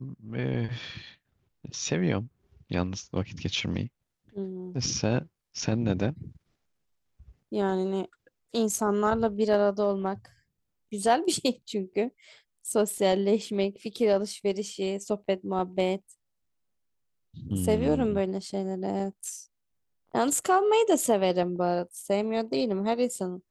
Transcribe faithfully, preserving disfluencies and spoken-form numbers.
Ee, seviyorum yalnız vakit geçirmeyi. Hmm. Sen, sen neden? Yani insanlarla bir arada olmak güzel bir şey çünkü. Sosyalleşmek, fikir alışverişi, sohbet, muhabbet. Seviyorum Hmm, böyle şeyleri, evet. Yalnız kalmayı da severim bu arada. Sevmiyor değilim her insanın.